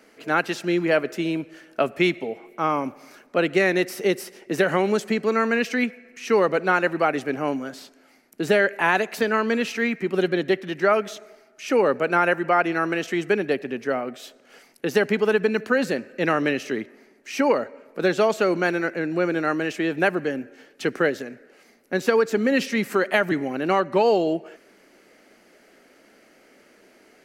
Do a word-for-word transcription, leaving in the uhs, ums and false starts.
It's not just me. We have a team of people. Um, but again, it's it's is there homeless people in our ministry? Sure, but not everybody's been homeless. Is there addicts in our ministry? People that have been addicted to drugs? Sure, but not everybody in our ministry has been addicted to drugs. Is there people that have been to prison in our ministry? Sure, but there's also men and women in our ministry that have never been to prison. And so it's a ministry for everyone. And our goal